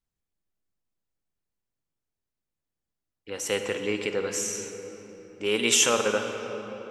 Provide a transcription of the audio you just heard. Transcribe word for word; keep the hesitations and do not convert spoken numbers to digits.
يا ساتر، ليه كده بس؟ دي ايه، ليه الشر ده؟